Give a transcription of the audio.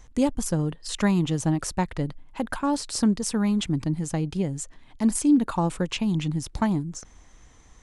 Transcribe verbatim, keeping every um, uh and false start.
The episode, strange as unexpected, had caused some disarrangement in his ideas and seemed to call for a change in his plans.